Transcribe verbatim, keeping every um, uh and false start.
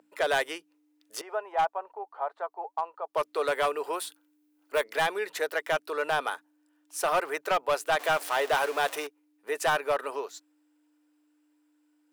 का लागि जीवनयापनको खर्चको अङ्क पत्तो लगाउनुहोस् र ग्रामीण क्षेत्रका तुलनामा सहरभित्र बस्दाका फाइदाहरूमाथि विचार गर्नुहोस्।